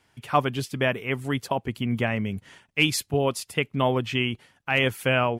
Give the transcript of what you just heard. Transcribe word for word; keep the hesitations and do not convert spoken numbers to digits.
We cover just about every topic in gaming, esports, technology, A F L,